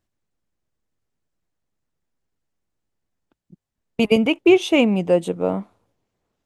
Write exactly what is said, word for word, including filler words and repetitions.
Bilindik bir şey miydi acaba?